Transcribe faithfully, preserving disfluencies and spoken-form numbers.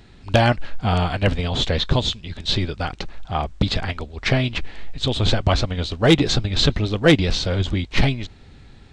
down, uh, and everything else stays constant, you can see that that uh, beta angle will change. It's also set by something as the radius, something as simple as the radius, so as we change